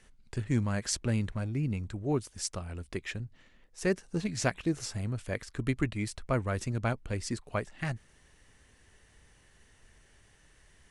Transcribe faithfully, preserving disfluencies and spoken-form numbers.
to whom I explained my leaning towards this style of diction, said that exactly the same effect could be produced by writing about places quite had.